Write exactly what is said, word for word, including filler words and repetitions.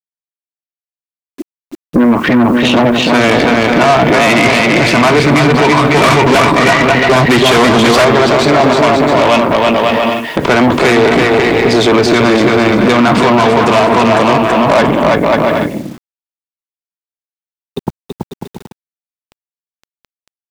Me imagino que somos nada, la semana que se viene poco que has dicho, bueno, se sabe que la próxima pero bueno, bueno, bueno, esperemos que se solucione de una forma u otra forma, ¿no?